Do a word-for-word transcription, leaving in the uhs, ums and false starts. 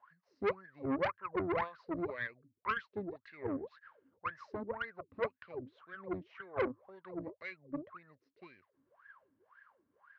Suddenly the record will last away, burst into tears, when suddenly the pork came swimming ashore, holding the egg between its teeth.